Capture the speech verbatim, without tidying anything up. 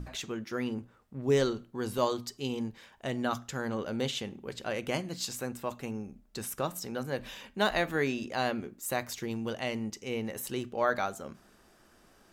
sexual dream will result in a nocturnal emission, which again, that just sounds fucking disgusting, doesn't it? Not every um, sex dream will end in a sleep orgasm.